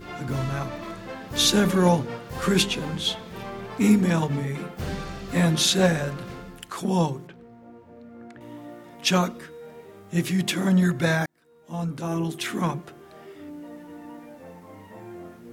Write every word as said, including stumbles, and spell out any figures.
ago now, several Christians emailed me and said, quote, Chuck, if you turn your back on Donald Trump,